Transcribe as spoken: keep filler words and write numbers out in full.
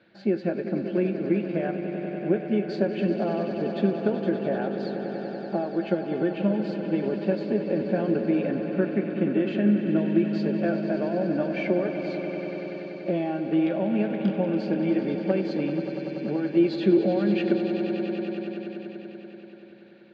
He has had a complete recap with the exception of the two filter caps, uh, which are the originals. They were tested and found to be in perfect condition, no leaks at, at all, no shorts. And the only other components that needed replacing were these two orange